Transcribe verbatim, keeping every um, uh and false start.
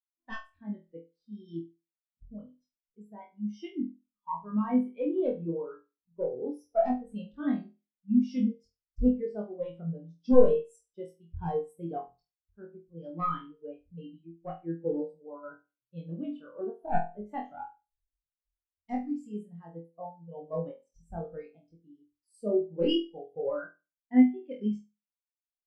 that's kind of the key point, is that you shouldn't compromise any of your goals, but at the same time, you shouldn't take yourself away from those joys just because they don't perfectly align with maybe what your goals were in the winter or the fall, et cetera. Every season has its own little moments to celebrate and to be so grateful for, and I think at least